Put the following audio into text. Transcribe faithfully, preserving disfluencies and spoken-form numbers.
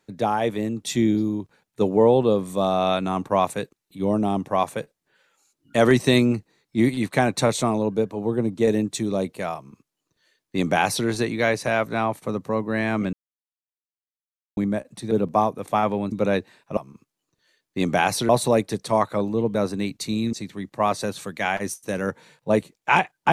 dive into the world of uh, nonprofit, your nonprofit, everything you, you've kind of touched on a little bit, but we're going to get into like um, the ambassadors that you guys have now for the program. And we met to bit about the five oh one, but I, um, the ambassador also like to talk a little bit as an eighteen C three process for guys that are like, I, I